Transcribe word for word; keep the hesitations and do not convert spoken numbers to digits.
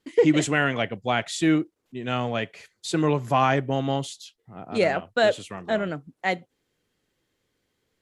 he was wearing like a black suit, you know, like similar vibe almost. I, I yeah, don't know. but I don't know. I